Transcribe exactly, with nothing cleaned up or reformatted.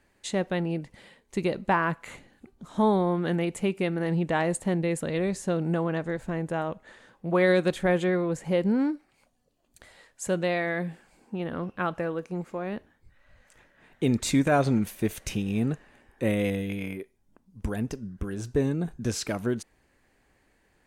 ship. I need to get back home. And they take him and then he dies ten days later. So no one ever finds out where the treasure was hidden. So they're, you know, out there looking for it. In two thousand fifteen, a Brent Brisbane discovered